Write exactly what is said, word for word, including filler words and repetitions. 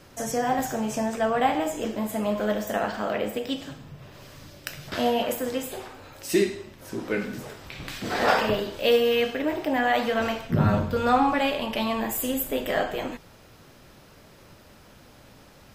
La sociedad, las condiciones laborales y el pensamiento de los trabajadores de Quito. Eh, ¿Estás listo? Sí, súper listo. Ok, eh, primero que nada ayúdame con tu nombre, en qué año naciste y qué edad tienes.